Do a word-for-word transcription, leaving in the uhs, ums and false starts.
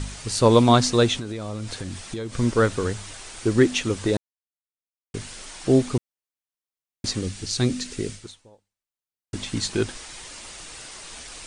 The solemn isolation of the island tomb, the open breviary, the ritual of the all convince him of the sanctity of the spot on which he stood.